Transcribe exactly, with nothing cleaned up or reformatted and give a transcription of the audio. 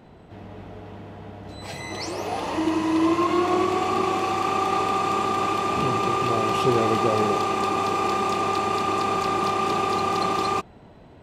是这样的教育。